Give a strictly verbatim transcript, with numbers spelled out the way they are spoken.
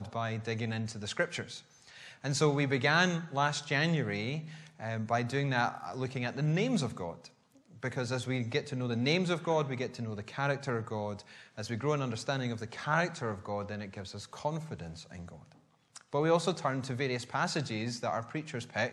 by digging into the Scriptures. And so we began last January um, by doing that, looking at the names of God. Because as we get to know the names of God, we get to know the character of God. As we grow in understanding of the character of God, then it gives us confidence in God. But we also turn to various passages that our preachers pick